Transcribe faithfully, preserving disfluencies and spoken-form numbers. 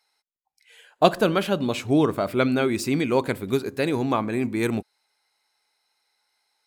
اكتر مشهد مشهور في افلام ناو يو سي مي اللي هو كان في الجزء الثاني وهم عمالين بيرموا